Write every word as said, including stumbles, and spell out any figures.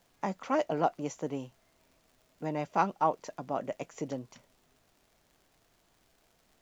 I cried a lot yesterday when I found out about the accident